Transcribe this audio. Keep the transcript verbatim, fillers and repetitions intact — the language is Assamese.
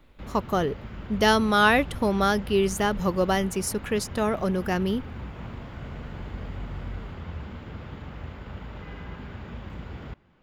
সকল দ্য মাৰ থোমা গীৰ্জা ভগৱান যীশুখ্ৰীষ্টৰ অনুগামী